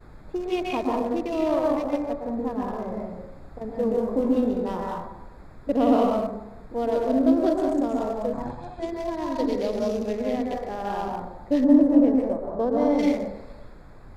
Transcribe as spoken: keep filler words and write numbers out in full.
힘이 가장 필요할 것 같은 사람은 좀 군인이나 그런 뭐라 운동선수처럼 좀 센 사람들이 영입을 해야겠다 그런 생각이 들어. 너는